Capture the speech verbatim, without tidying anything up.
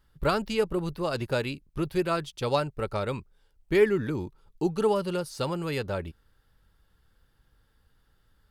ప్రాంతీయ ప్రభుత్వ అధికారి పృథ్వీరాజ్ చవాన్ ప్రకారం, పేలుళ్లు ఉగ్రవాదుల సమన్వయ దాడి.